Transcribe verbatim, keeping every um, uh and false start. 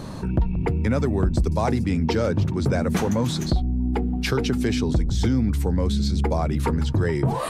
In other words, the body being judged was that of Formosus. Church officials exhumed Formosus's body from his grave